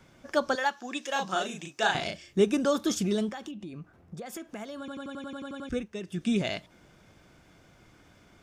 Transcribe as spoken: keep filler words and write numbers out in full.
का पलड़ा पूरी तरह भारी दिखता है। लेकिन दोस्तों श्रीलंका की टीम जैसे पहले फिर कर चुकी है,